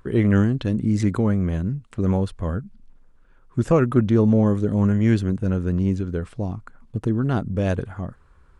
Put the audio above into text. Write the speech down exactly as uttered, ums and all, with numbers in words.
ignorant and easygoing men, for the most part, who thought a good deal more of their own amusement than of the needs of their flock, but they were not bad at heart.